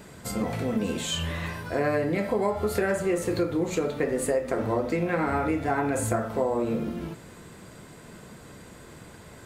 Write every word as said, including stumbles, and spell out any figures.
u Niš. Njegov opus razvija se do duže od pedeset godina, ali danas ako